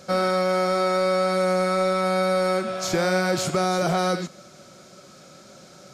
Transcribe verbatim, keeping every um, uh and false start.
چشم بر هم